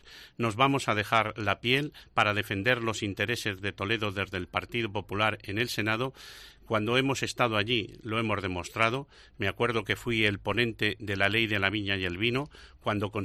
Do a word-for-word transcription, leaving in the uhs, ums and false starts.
Nos vamos a dejar la piel para defender los intereses de Toledo desde el Partido Popular en el Senado. Cuando hemos estado allí lo hemos demostrado. Me acuerdo que fui el ponente de la ley de la viña y el vino, cuando